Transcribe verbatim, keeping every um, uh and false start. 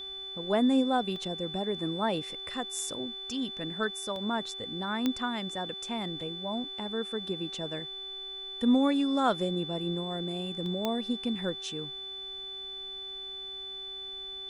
But when they love each other better than life, it cuts so deep and hurts so much that nine times out of ten they won't ever forgive each other. The more you love anybody, Nora May, the more he can hurt you.